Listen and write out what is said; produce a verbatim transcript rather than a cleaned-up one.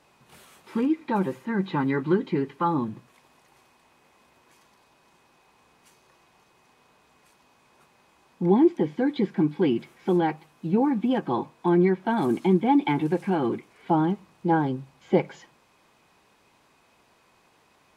Please start a search on your Bluetooth phone. Once the search is complete, select Your Vehicle on your phone and then enter the code five nine six.